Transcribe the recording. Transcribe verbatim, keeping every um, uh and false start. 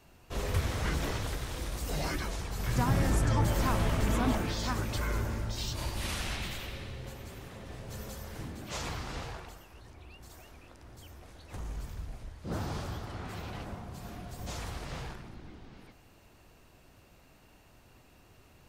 Dire's top tower is under attack.